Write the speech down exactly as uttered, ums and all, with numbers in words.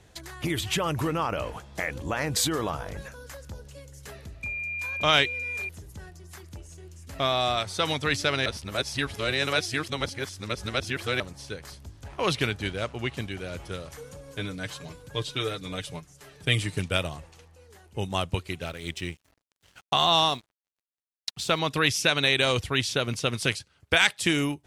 Here's John Granato and Lance Zierlein. All right. Uh, seven one three seven eight. That's here for the idea. That's here for the Mets. That's here for the seven six. I was going to do that, but we can do that uh, in the next one. Let's do that in the next one. Things you can bet on. Oh, my bookie dot a g. Um, seven one three seven eight zero three seven seven six. Back to